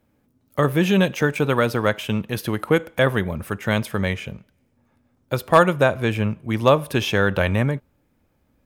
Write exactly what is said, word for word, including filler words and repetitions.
Our vision at Church of the Resurrection is to equip everyone for transformation. As part of that vision, we love to share dynamic